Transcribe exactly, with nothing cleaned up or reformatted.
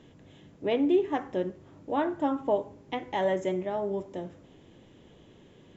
Wendy Hutton Wan Kam Fook and Alexander Wolters